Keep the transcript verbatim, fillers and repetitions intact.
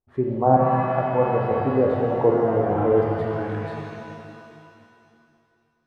firmar acuerdos de afiliación con una de las redes nacionales.